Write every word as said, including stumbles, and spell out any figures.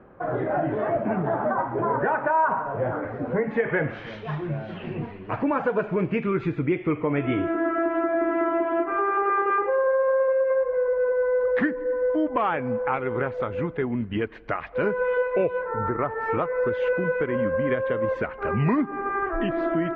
Gata! Începem! Acum să vă spun titlul și subiectul comediei. Cât bani ar vrea să ajute un biet tată o drațla să-și cumpere iubirea cea visată? M. Istuit